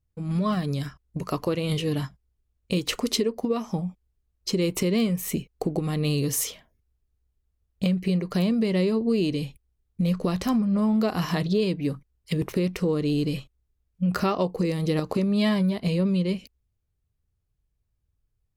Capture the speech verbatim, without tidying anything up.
omu mwanya bukakora enjura. Ekiku kirikubaho kireetera ensi kuguma neeyosya. Empinduka y'embeera y'obwire neekwata munonga ahari ebyo ebitwetooriire, nka okweyongyera kw'emyanya eyomire,